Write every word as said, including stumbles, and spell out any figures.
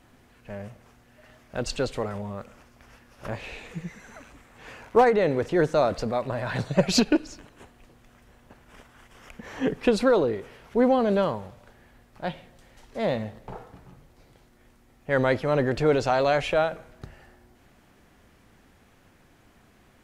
Okay, that's just what I want. Write in with your thoughts about my eyelashes. Because really, we want to know. I, eh. Here, Mike, you want a gratuitous eyelash shot?